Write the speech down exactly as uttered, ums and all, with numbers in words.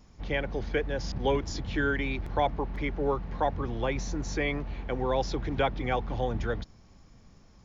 mechanical fitness, load security, proper paperwork, proper licensing, and we're also conducting alcohol and drugs